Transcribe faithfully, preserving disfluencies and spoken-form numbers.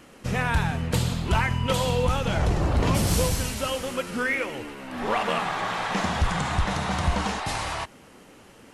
Kind like no other. Unspoken's ultimate grill. Rubber.